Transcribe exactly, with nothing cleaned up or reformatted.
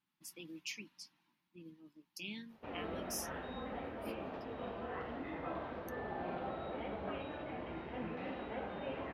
As they retreat, leaving only Dan, Alex, and Garfield.